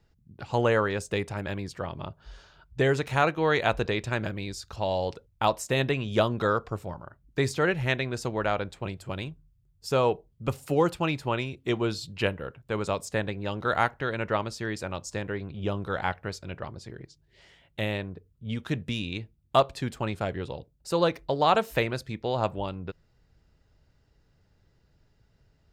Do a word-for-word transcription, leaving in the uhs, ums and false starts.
hilarious Daytime Emmys drama. There's a category at the Daytime Emmys called Outstanding Younger Performer. They started handing this award out in twenty twenty. So before twenty twenty, it was gendered. There was Outstanding Younger Actor in a Drama Series and Outstanding Younger Actress in a Drama Series. And you could be up to twenty-five years old. So like a lot of famous people have won